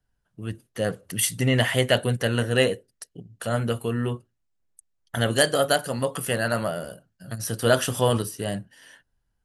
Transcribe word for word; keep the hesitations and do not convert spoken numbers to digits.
وبتشدني ناحيتك وانت اللي غرقت والكلام ده كله. انا بجد وقتها كان موقف يعني انا ما ما نسيتهولكش خالص يعني.